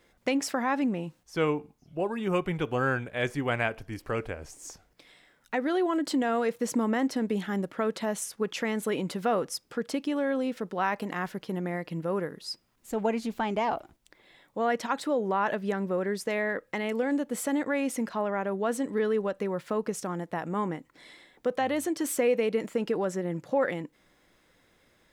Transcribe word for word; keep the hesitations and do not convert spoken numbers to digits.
Thanks for having me. So what were you hoping to learn as you went out to these protests? I really wanted to know if this momentum behind the protests would translate into votes, particularly for Black and African American voters. So what did you find out? Well, I talked to a lot of young voters there, and I learned that the Senate race in Colorado wasn't really what they were focused on at that moment. But that isn't to say they didn't think it wasn't important.